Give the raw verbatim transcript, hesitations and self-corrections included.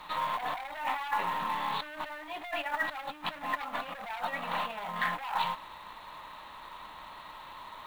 Has that ever happened? So has anybody ever told you to come be the Bowser? You can't. Watch.